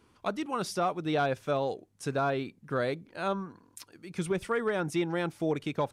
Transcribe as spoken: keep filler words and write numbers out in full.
I did want to start with the A F L today, Greg, um, because we're three rounds in, round four to kick off